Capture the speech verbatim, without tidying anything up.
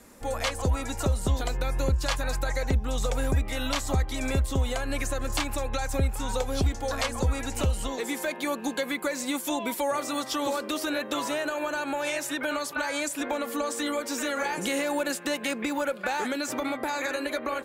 So we be told zoo. Tryna dunk through a chat, tryna stack out these blues. Over here we get loose, so I keep meal too. Young niggas seventeen, tone Glock twenty-twos. Over here we pour eight, so we be told zoo. If you fake, you a gook. If you crazy, you fool. Before Robs, it was true. For a deuce and a deuce, you ain't on what I'm on. You ain't sleeping on splat, you ain't sleep on the floor, see roaches and rats. Get hit with a stick, get beat with a bat. Reminisce about my past, got a nigga blowing.